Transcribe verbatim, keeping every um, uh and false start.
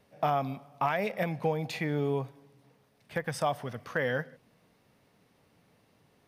Um, I am going to kick us off with a prayer.